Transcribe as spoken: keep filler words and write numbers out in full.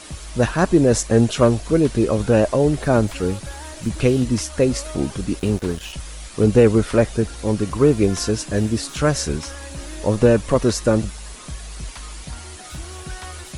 The happiness and tranquility of their own country became distasteful to the English when they reflected on the grievances and distresses of their Protestant